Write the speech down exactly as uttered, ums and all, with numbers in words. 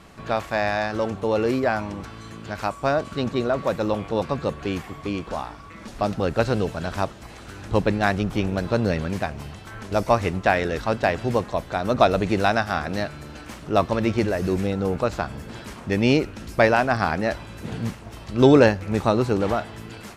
กาแฟลงตัวหรือยังนะครับเพราะจริงๆแล้วกว่าจะลงตัวก็เกือบปีปีกว่าตอนเปิดก็สนุกนะครับพอเป็นงานจริงๆมันก็เหนื่อยเหมือนกันแล้วก็เห็นใจเลยเข้าใจผู้ประกอบการเมื่อก่อนเราไปกินร้านอาหารเนี่ยเราก็ไม่ได้คิดอะไรดูเมนูก็สั่งเดี๋ยวนี้ไปร้านอาหารเนี่ยรู้เลยมีความรู้สึกเลยว่า